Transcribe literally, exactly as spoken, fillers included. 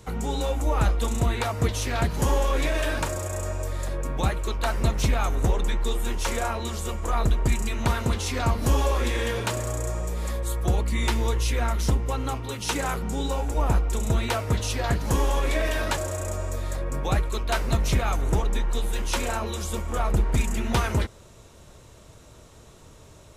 Було варто моя печать воїн. Батько так навчав, гордий козача, лиш за правду піднімай меча воїн. Спокій в очах, жупа на плечах, було варто моя печать воїн. Батько так навчав, гордий козача, лиш за правду піднімай меча.